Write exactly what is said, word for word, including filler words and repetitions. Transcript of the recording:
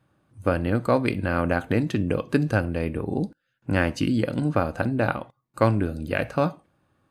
Và nếu có vị nào đạt đến trình độ tinh thần đầy đủ, Ngài chỉ dẫn vào thánh đạo, con đường giải thoát.